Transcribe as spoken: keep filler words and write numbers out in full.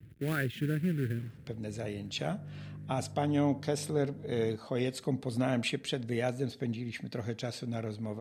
Why should I hinder him? Pewne zajęcia. A z panią Kessler-Chojecką poznałem się przed wyjazdem, spędziliśmy trochę czasu na rozmowę.